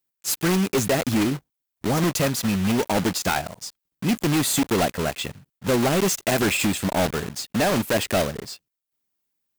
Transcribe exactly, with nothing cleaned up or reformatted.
Spring, is that you? Warmer temps mean new Allbirds styles. Meet the new Superlight collection, the lightest ever shoes from Allbirds, now in fresh colors.